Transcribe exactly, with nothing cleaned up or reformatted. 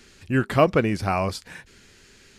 your company's house.